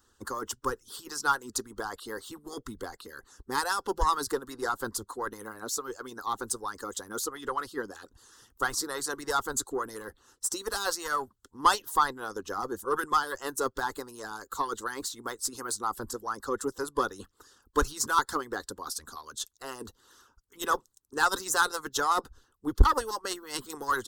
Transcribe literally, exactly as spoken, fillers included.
coach, but he does not need to be back here. He won't be back here. Matt Applebaum is going to be the offensive coordinator. I know some of, I mean, the offensive line coach. I know some of you don't want to hear that. Frank Cignetti is going to be the offensive coordinator. Steve Addazio might find another job. If Urban Meyer ends up back in the uh, college ranks, you might see him as an offensive line coach with his buddy, but he's not coming back to Boston College. And, you know, now that he's out of a job, we probably won't be making more